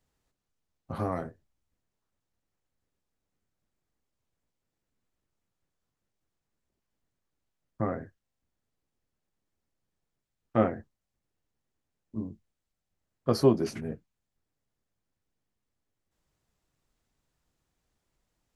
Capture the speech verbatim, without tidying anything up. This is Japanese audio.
はい。はい。はい。うん。あ、そうですね。